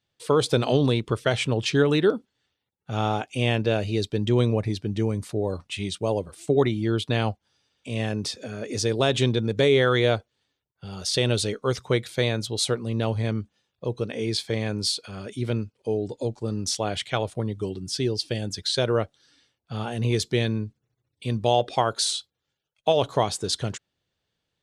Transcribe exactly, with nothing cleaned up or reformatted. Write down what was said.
first and only professional cheerleader. Uh, and uh, he has been doing what he's been doing for, geez, well over forty years now, and uh, is a legend in the Bay Area. Uh, San Jose Earthquake fans will certainly know him. Oakland A's fans, uh, even old Oakland slash California Golden Seals fans, et cetera. Uh, and he has been in ballparks all across this country.